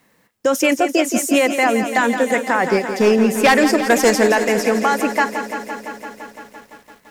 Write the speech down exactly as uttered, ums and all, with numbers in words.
doscientos diecisiete habitantes de calle que iniciaron su proceso en la atención básica